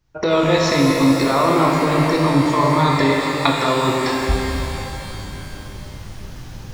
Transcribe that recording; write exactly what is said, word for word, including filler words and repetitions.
En la torre se encontraba una fuente con forma de ataúd.